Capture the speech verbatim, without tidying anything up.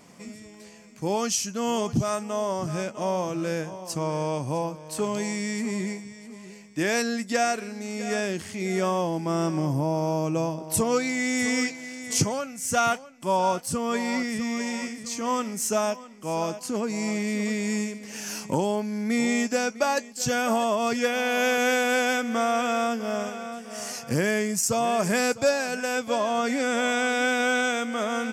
پشت و پناه آل طه تویی، دلگرمی خیامم حالا تویی، چون سقا تویی، چون سقا تویی، امید بچه های من، ای صاحب لوای من.